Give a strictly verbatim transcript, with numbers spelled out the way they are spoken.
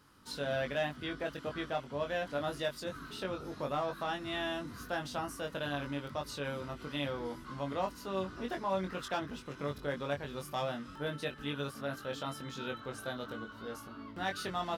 Grałem w piłkę, tylko piłka w głowie, zamiast dziewczyn. Się układało fajnie, dostałem szansę, trener mnie wypatrzył na turnieju w Wągrowcu i tak małymi kroczkami, kroczek po kroczku, jak dolechać dostałem. Byłem cierpliwy, dostawałem swoje szanse, myślę, że wykorzystałem do tego, co jestem. No jak się mama